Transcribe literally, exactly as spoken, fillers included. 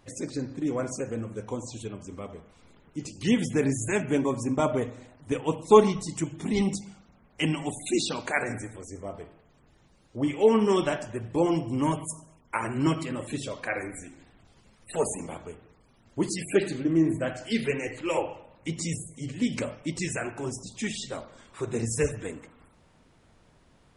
Section three seventeen of the Constitution of Zimbabwe. It gives the Reserve Bank of Zimbabwe the authority to print an official currency for Zimbabwe. We all know that the bond notes are not an official currency for Zimbabwe, which effectively means that even at law, it is illegal, it is unconstitutional for the Reserve Bank